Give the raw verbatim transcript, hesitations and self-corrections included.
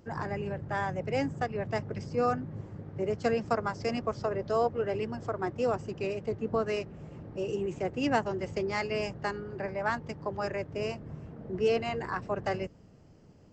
a la libertad de prensa, libertad de expresión, derecho a la información y por sobre todo pluralismo informativo. Así que este tipo de eh, iniciativas donde señales tan relevantes como R T vienen a fortalecer